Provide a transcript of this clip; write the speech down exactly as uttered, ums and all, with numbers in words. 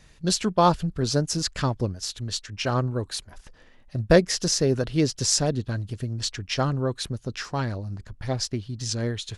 Mister Boffin presents his compliments to Mister John Rokesmith, and begs to say that he has decided on giving Mister John Rokesmith a trial in the capacity he desires to